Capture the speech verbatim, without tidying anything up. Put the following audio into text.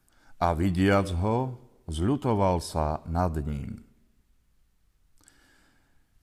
A vidiac ho, zľutoval sa nad ním.